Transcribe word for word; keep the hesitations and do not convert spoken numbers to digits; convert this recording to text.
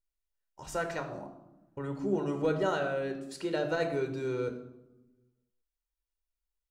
Alors ça, clairement, pour le coup, on le voit bien, euh, tout ce qui est la vague de...